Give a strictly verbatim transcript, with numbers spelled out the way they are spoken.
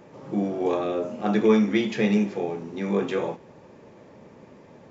who are undergoing retraining for newer jobs.